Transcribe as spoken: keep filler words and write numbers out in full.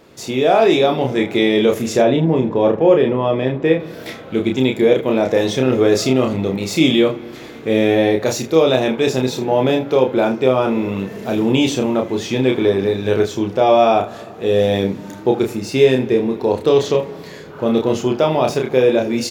necesidad, digamos, de que el oficialismo incorpore nuevamente lo que tiene que ver con la atención a los vecinos en domicilio. Eh, casi todas las empresas en ese momento planteaban al unísono una posición de que le, le, le resultaba eh, poco eficiente, muy costoso. Cuando consultamos acerca de las visitas,